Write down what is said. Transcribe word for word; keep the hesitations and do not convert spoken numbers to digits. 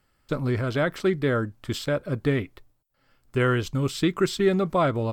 has actually dared to set a date. There is no secrecy in the Bible